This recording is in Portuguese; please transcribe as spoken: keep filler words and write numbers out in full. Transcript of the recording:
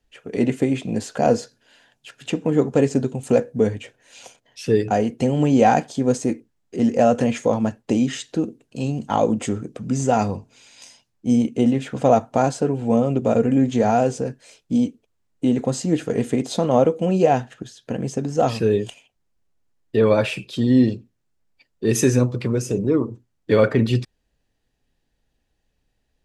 Tipo, ele fez, nesse caso, tipo, tipo um jogo parecido com Flappy Bird. Sei. Aí tem uma I A que você, ele- ela transforma texto em áudio. Tipo, bizarro. E ele, tipo, fala pássaro voando, barulho de asa. E ele conseguiu, tipo, efeito sonoro com I A. Tipo, isso- pra mim isso é bizarro. Sei. Eu acho que esse exemplo que você deu, eu acredito